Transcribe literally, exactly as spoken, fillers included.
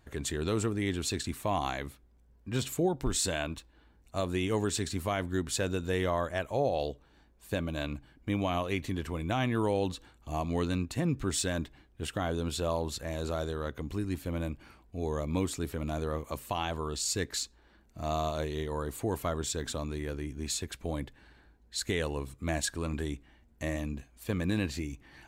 Here, those over the age of sixty-five, just four percent of the over sixty-five group said that they are at all feminine. Meanwhile, eighteen to twenty-nine-year-olds, uh, more than ten percent describe themselves as either a completely feminine or a mostly feminine, either a, a five or a six, uh, a, or a four, five, or six on the uh, the, the six-point scale of masculinity and femininity.